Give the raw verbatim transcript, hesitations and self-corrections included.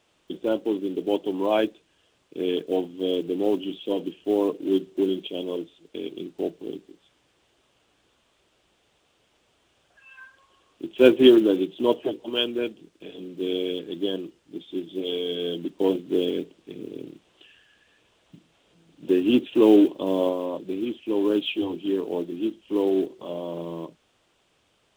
examples in the bottom right uh, of uh, the modes you saw before with pooling channels uh, incorporated. It says here that it's not recommended, and uh, again, this is uh, because the uh, the heat flow uh, the heat flow ratio here, or the heat flow uh,